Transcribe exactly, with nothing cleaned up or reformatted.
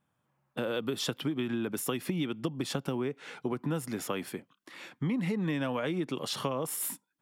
بالشتوي بالصيفية بتضبي شتوي وبتنزلي صيفي. مين هن نوعية الأشخاص